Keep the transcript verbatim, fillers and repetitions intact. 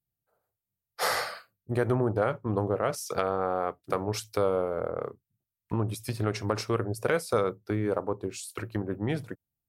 Я думаю, да, много раз, потому что, ну, действительно очень большой уровень стресса. Ты работаешь с другими людьми, с другими